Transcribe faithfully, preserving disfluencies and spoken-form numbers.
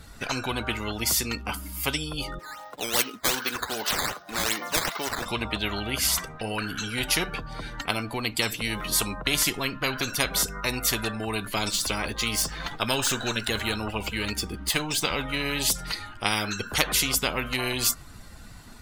I'm going to be releasing a free link building course. Now, this course is going to be released on YouTube, and I'm going to give you some basic link building tips into the more advanced strategies. I'm also going to give you an overview into the tools that are used, um, the pitches that are used,